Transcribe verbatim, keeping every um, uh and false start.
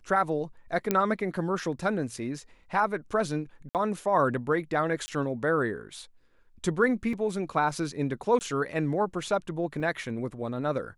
travel, economic and commercial tendencies have at present gone far to break down external barriers, to bring peoples and classes into closer and more perceptible connection with one another.